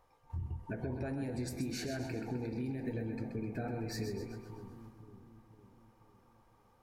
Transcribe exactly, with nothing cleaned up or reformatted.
La compagnia gestisce anche alcune linee della metropolitana di Seul.